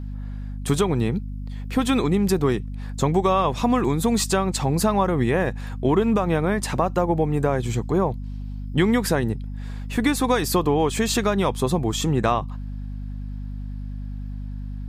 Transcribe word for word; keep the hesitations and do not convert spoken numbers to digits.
조정우님, 표준 운임제 도입, 정부가 화물 운송시장 정상화를 위해 옳은 방향을 잡았다고 봅니다 해주셨고요. 육육사이님, 휴게소가 있어도 쉴 시간이 없어서 못 쉽니다.